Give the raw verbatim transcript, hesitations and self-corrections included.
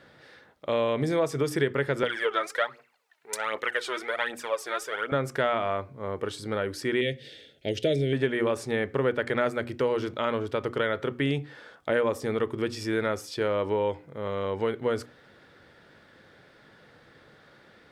Uh, my sme vlastne do Sýrie prechádzali z Jordánska. Uh, prekračovali sme hranice vlastne na sever Jordánska a uh, prešli sme na juh Sýrie. A už tam sme videli vlastne prvé také náznaky toho, že áno, že táto krajina trpí a je vlastne od roku dvetisíc jedenásť uh, vo uh, voj- vojenskom.